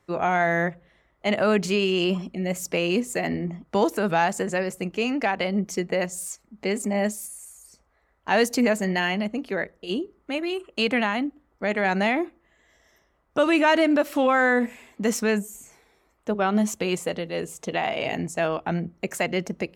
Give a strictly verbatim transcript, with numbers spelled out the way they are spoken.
You are an O G in this space, and both of us, as I was thinking, got into this business. I was two thousand nine. I think you were eight, maybe eight or nine, right around there. But we got in before this was the wellness space that it is today. And so I'm excited to pick